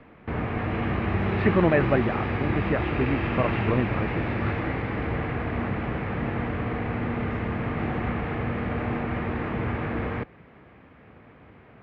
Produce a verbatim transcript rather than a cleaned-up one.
secondo me è sbagliato, comunque sia su così ci farò sicuramente una riflessione.